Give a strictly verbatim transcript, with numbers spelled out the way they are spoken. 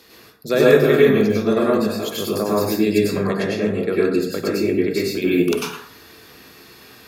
За это время международное сообщество стало свидетелем окончания периода деспотии и репрессий религии.